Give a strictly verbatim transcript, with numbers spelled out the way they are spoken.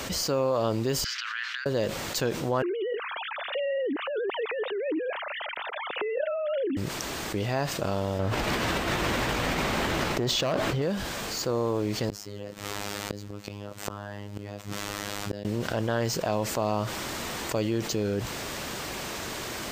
So um, this is the render that took one. We have uh, this shot here, so you can see that it's working out fine. You have then a nice alpha for you to